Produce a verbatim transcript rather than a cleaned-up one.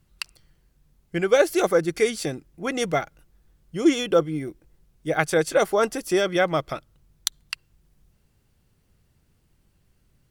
University of Education Winneba U U W yɛ akyerɛkyerɛfoɔ ntetewea mapa.